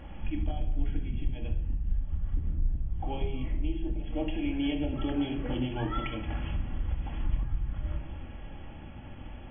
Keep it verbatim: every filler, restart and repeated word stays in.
i par poslednjih meda koji nisu preskočili ni jedan turnir od njegovog početka.